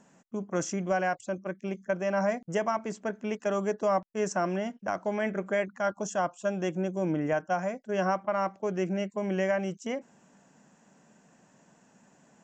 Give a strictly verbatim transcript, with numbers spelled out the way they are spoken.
To proceed वाले option पर click कर देना है। जब आप इस पर क्लिक करोगे तो आपके सामने डॉक्यूमेंट रिक्वायर्ड का कुछ ऑप्शन देखने को मिल जाता है। तो यहाँ पर आपको देखने को मिलेगा नीचे